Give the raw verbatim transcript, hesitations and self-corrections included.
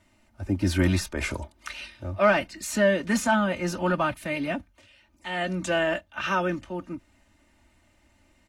I think is really special. Yeah. All right. So this hour is all about failure and uh, how important